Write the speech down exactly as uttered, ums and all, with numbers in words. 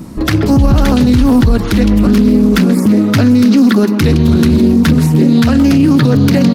Only you got take, only you got take, only you got take, only you got take, only you got take.